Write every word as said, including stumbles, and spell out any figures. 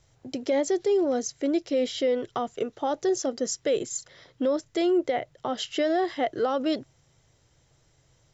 The gazetting was vindication of importance of the space, noting that Australia had lobbied